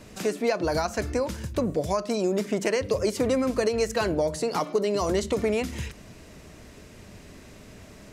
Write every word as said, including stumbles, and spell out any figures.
Face भी आप लगा सकते हो। तो बहुत ही यूनिक फीचर है। तो इस वीडियो में हम करेंगे इसका अनबॉक्सिंग, आपको देंगे ऑनेस्ट ओपिनियन